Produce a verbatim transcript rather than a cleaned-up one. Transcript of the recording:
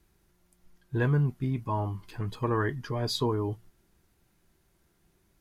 Lemon bee balm can tolerate dry soil.